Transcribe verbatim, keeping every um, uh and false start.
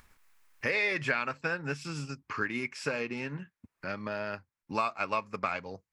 Hey, Jonathan, this is pretty exciting. I'm uh, lo- I love the Bible.